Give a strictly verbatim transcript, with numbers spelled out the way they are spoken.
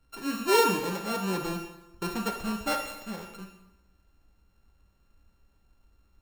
It is really an admirable, if a bit complex character.